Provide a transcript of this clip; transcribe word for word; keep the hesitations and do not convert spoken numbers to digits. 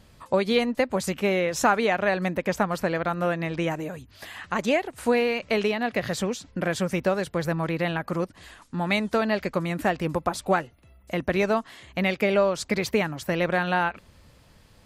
oyente, pues sí que sabía realmente que estamos celebrando en el día de hoy. Ayer fue el día en el que Jesús resucitó después de morir en la cruz, momento en el que comienza el tiempo pascual, el periodo en el que los cristianos celebran la